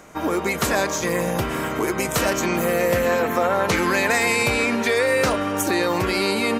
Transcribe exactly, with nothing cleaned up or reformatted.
We'll be touching, we'll be touching heaven. You're an angel till me and